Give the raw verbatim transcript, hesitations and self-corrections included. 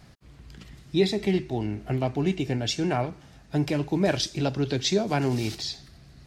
I és aquell punt en la política nacional en què el comerç i la protecció van units.